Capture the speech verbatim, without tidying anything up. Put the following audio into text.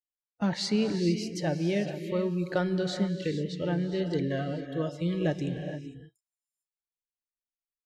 Así Luis Xavier fue ubicándose entre los grandes de la actuación latina.